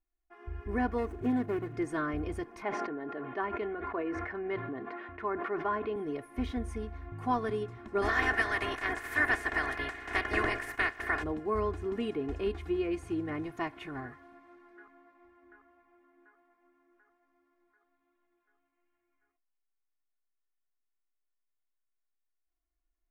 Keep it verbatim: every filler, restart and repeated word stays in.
Rebel's innovative design is a testament of Daikin McQuay's commitment toward providing the efficiency, quality, reliability, and serviceability that you expect from the world's leading H V A C manufacturer.